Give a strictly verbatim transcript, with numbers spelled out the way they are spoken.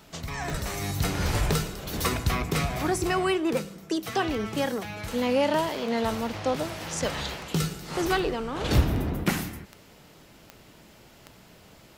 Ahora sí me voy a ir directito al infierno. En la guerra y en el amor todo se vale. Es válido, ¿no?